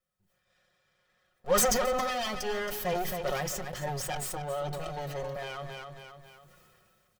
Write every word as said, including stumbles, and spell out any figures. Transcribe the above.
Wasn't ever my idea of faith, but I suppose that's the world we live in now.